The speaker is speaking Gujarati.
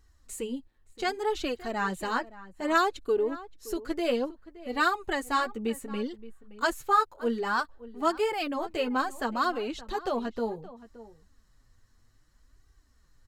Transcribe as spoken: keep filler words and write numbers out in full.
સિંહ, ચંદ્રશેખર આઝાદ, રાજગુરુ, સુખદેવ, રામપ્રસાદ બિસ્મીલ, અશફાક ઉલ્લાહ વગેરેનો તેમાં સમાવેશ થતો હતો.